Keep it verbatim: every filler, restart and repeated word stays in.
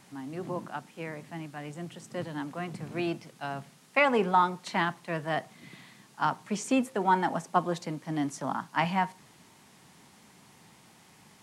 my new book up here if anybody's interested, and I'm going to read a fairly long chapter that uh, precedes the one that was published in Peninsula. I have